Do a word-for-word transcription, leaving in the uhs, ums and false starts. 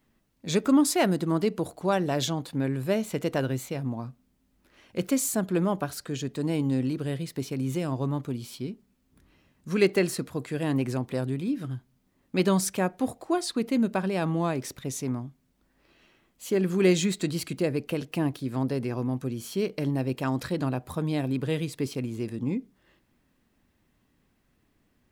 Je commençais à me demander pourquoi l'agente Meulvet s'était adressée à moi. Était-ce simplement parce que je tenais une librairie spécialisée en romans policiers? Voulait-elle se procurer un exemplaire du livre? Mais dans ce cas, pourquoi souhaitait me parler à moi expressément? Si elle voulait juste discuter avec quelqu'un qui vendait des romans policiers, elle n'avait qu'à entrer dans la première librairie spécialisée venue.